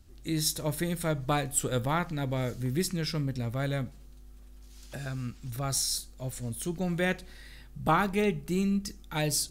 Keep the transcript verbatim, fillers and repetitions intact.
ist auf jeden Fall bald zu erwarten, aber wir wissen ja schon mittlerweile, ähm, was auf uns zukommen wird. Bargeld dient als